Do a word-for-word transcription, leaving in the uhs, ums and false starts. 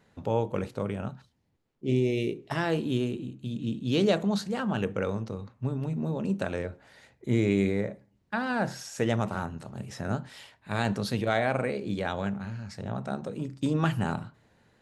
un poco la historia, ¿no? Y, ah, y, y, y- y ella, ¿cómo se llama? Le pregunto. Muy, muy, muy bonita, le digo. Y, ah, se llama tanto, me dice, ¿no? Ah, entonces yo agarré y ya, bueno, ah, se llama tanto. Y, y más nada.